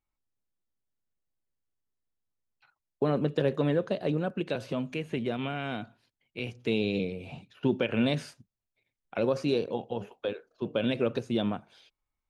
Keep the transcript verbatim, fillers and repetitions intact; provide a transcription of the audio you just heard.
Bueno, me te recomiendo que hay una aplicación que se llama este, Super N E S, algo así, eh, o, o Super, Super N E S creo que se llama.